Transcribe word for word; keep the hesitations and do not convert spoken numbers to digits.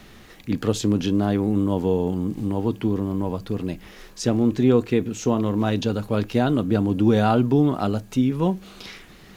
il prossimo gennaio un nuovo, un nuovo tour, una nuova tournée. Siamo un trio che suona ormai già da qualche anno, abbiamo due album all'attivo